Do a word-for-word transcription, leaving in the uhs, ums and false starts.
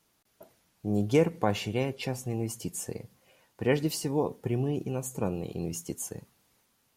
Нигер поощряет частные инвестиции, прежде всего прямые иностранные инвестиции.